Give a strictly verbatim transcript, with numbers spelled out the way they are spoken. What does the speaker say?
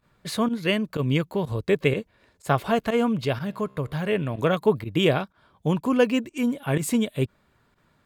ᱥᱚᱱ ᱨᱮᱱ ᱠᱟᱹᱢᱤᱭᱟᱹ ᱠᱚ ᱦᱚᱛᱮᱛᱮ ᱥᱟᱯᱷᱟᱭ ᱛᱟᱭᱚᱢ ᱡᱟᱦᱟᱸᱭ ᱠᱚ ᱴᱚᱴᱷᱟ ᱨᱮ ᱱᱚᱝᱨᱟ ᱠᱚ ᱜᱤᱰᱤᱭᱟ ᱩᱱᱠᱩ ᱞᱟᱹᱜᱤᱫ ᱤᱧ ᱟᱹᱲᱤᱥᱤᱧ ᱟᱹᱭᱠᱟᱹᱣᱟ ᱾